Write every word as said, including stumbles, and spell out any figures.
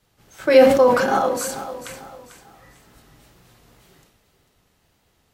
Three or four curls.